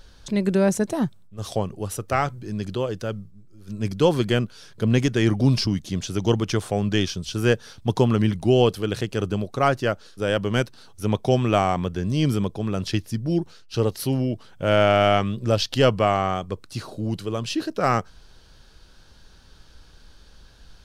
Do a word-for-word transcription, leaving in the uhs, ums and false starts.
נגדו הסתה. נכון, הוא הסתה נגדו הייתה, נגדו וגם גם נגד הארגון שהוא הקים, שזה גורבצ'וב פאונדיישן, שזה מקום למלגות ולחקר דמוקרטיה, זה היה באמת, זה מקום למדענים, זה מקום לאנשי ציבור, שרצו אה, להשקיע בפתיחות ולהמשיך את ה...